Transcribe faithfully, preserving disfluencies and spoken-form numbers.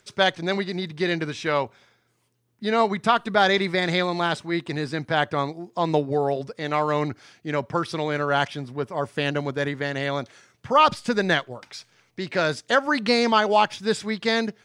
respect, and then we need to get into the show. You know, we talked about Eddie Van Halen last week and his impact on on the world and our own, you know, personal interactions with our fandom with Eddie Van Halen. Props to the networks, because every game I watched this weekend,